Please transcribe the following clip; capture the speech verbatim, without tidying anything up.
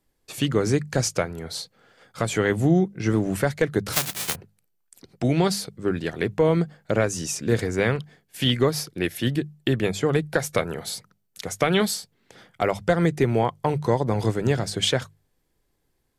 Figos et castaños. Rassurez-vous, je vais vous faire quelques traductions. Pumos veut dire les pommes, rasis les raisins, figos les figues et bien sûr les castaños. Castaños? Alors permettez-moi encore d'en revenir à ce cher